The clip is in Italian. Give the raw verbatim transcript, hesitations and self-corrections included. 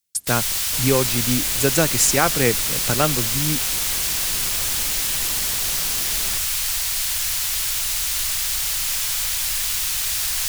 di oggi di Zazà, che si apre parlando di